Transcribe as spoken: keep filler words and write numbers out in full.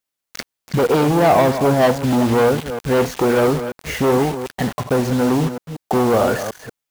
The area also has beaver, red squirrel, shrew and occasionally cougars.